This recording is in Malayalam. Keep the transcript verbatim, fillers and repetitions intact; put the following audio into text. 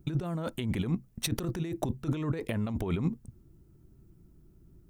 വലുതാണ് എങ്കിലും ചിത്രത്തിലെ കുത്തുകളുടെ എണ്ണം പോലും